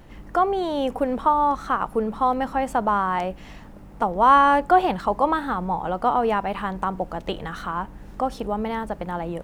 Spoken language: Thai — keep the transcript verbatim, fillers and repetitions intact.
ก็มีคุณพ่อค่ะคุณพ่อไม่ค่อยสบายแต่ว่าก็เห็นเขาก็มาหาหมอแล้วก็เอายาไปทานตามปกตินะคะก็คิดว่าไม่น่าจะเป็นอะไรเยอะ